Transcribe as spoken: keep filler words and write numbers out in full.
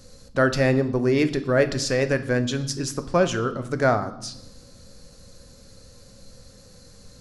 D'Artagnan believed it right to say that vengeance is the pleasure of the gods.